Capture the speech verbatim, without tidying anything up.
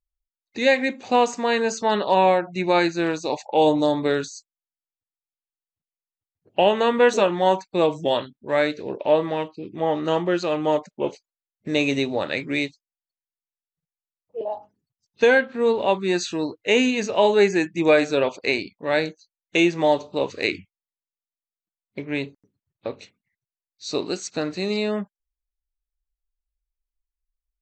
Do you agree plus minus one are divisors of all numbers? All numbers are multiple of one, right? Or all multiple numbers are multiple of negative one. Agreed? Yeah. Third rule, obvious rule. A is always a divisor of A, right? A is multiple of A. Agreed? Okay. So let's continue.